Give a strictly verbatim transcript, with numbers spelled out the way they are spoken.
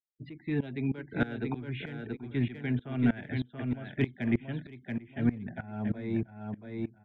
six is nothing but uh, the coefficient which is depends on uh, atmospheric conditions. I mean uh, by uh, by